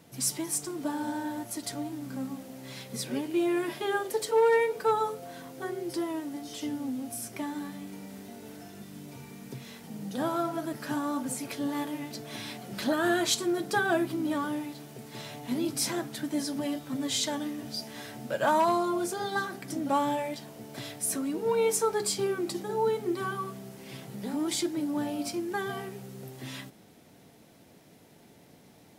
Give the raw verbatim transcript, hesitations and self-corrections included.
His pistol bats a twinkle, his rapier hilt a twinkle under the jeweled sky. And over the cobbles he clattered and clashed in the darkened yard, and he tapped with his whip on the shutters, but all was locked and barred. So he whistled a tune to the window, and who should be waiting there